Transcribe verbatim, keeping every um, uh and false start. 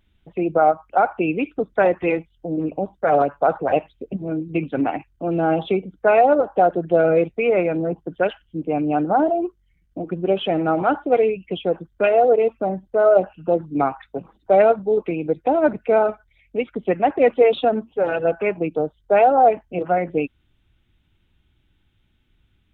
aktīvi izkustēties un uzspēlēt paslēpes Bigzemē. Un šī spēle tātad ir pieejama līdz sešpadsmitajam janvārim, un kas droši vien nav mazsvarīgi, ka šo spēli ir iespējams spēlēt bez maksas. Spēles būtība ir tāda, ka viss, kas ir nepieciešams, lai piedalītos spēlē, ir vajadzīgs